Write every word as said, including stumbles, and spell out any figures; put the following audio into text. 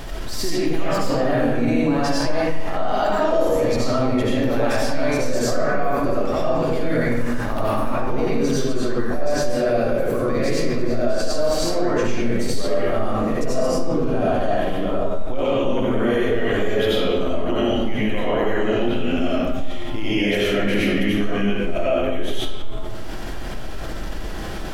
City Council had a meeting last night. Uh, a couple of things on the agenda last night. To start off with a public hearing, uh, I believe this was a request uh, for basically uh, self-storage units. Um, it tells us a little bit about that. You know? Well, Logan Ray has a rental unit car here, and uh, he asked for an initial use permit uh, because